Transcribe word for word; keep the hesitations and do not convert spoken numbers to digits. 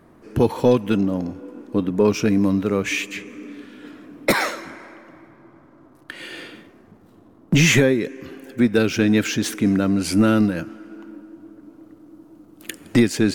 pochodną od Bożej mądrości. Dzisiaj wydarzenie wszystkim nam znane. Diecezja